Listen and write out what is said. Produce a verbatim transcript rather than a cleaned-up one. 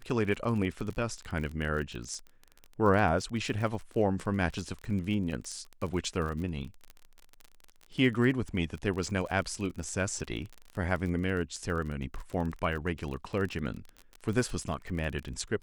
calculated only for the best kind of marriages, whereas we should have a form for matches of convenience, of which there are many. He agreed with me that there was no absolute necessity for having the marriage ceremony performed by a regular clergyman, for this was not commanded in Scripture.